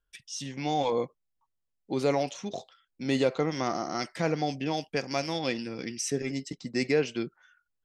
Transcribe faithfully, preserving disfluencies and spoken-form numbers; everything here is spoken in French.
effectivement euh, aux alentours, mais il y a quand même un, un calme ambiant permanent et une, une sérénité qui dégage de,